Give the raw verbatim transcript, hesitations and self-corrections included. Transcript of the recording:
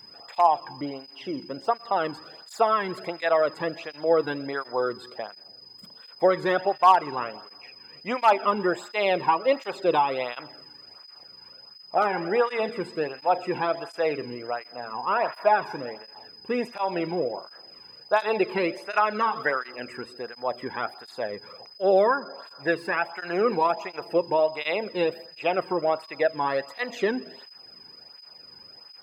talk being cheap. And sometimes signs can get our attention more than mere words can. For example, body language. You might understand how interested I am. I am really interested in what you have to say to me right now. I am fascinated. Please tell me more. That indicates that I'm not very interested in what you have to say. Or, this afternoon, watching the football game, if Jennifer wants to get my attention,